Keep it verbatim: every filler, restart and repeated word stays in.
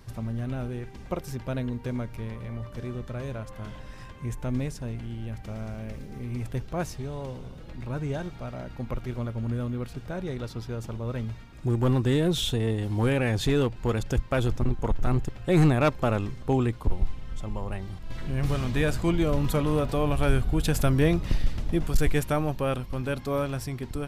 esta mañana de participar en un tema que hemos querido traer hasta esta mesa y hasta este espacio radial para compartir con la comunidad universitaria y la sociedad salvadoreña. Muy buenos días, eh, muy agradecido por este espacio tan importante en general para el público salvadoreño. Bien, buenos días, Julio, un saludo a todos los radioescuchas también, y pues aquí estamos para responder todas las inquietudes